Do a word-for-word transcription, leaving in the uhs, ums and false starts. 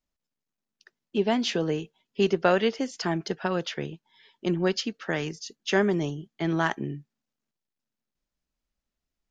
Eventually, he devoted his time to poetry, in which he praised Germany in Latin.